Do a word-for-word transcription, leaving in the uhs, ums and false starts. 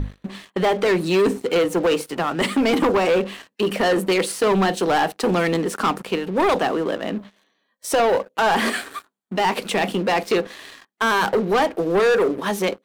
that their youth is wasted on them in a way, because there's so much left to learn in this complicated world that we live in. So, uh, backtracking back to, uh, what word was it?